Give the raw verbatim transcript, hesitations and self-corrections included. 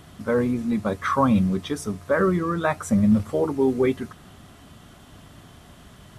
very easily by train, which is a very relaxing and affordable way to